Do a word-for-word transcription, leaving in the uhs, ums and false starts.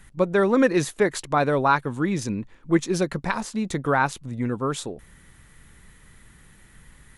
But their limit is fixed by their lack of reason, which is a capacity to grasp the universal.